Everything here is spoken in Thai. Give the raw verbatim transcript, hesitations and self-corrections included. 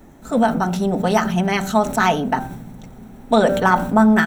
คือแบบบางทีหนูก็อยากให้แม่เข้าใจแบบเปิดรับบ้างนะ